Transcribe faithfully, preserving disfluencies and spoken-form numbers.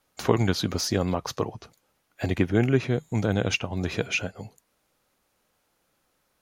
Folgendes über Sian Max Brod: Eine gewöhnliche und eine erstaunliche Erscheinung.